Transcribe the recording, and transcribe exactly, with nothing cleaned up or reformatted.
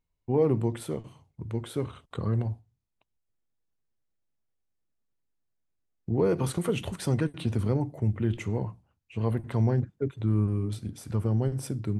Ouais, le boxeur. Le boxeur, carrément. Ouais, parce qu'en fait, je trouve que c'est un gars qui était vraiment complet, tu vois. Genre avec un mindset de... c'est- Il avait un mindset de